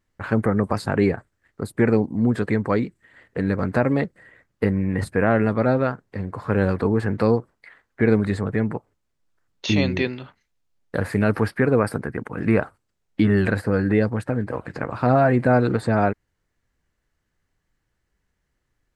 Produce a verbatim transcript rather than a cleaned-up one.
por ejemplo, no pasaría. Pues pierdo mucho tiempo ahí en levantarme, en esperar en la parada, en coger el autobús, en todo. Pierdo muchísimo tiempo Sí, y entiendo. al final pues pierdo bastante tiempo del día. Y el resto del día pues también tengo que trabajar y tal. O sea,